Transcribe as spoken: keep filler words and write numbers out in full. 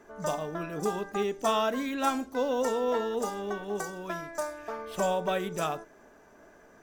বাউল হতে পারিলাম কই, সবাই ডাক